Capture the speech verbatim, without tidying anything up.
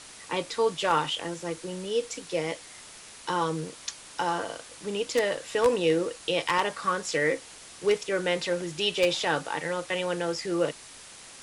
I told Josh, I was like, we need to get, um, uh, we need to film you at a concert with your mentor, who's D J Shub. I don't know if anyone knows who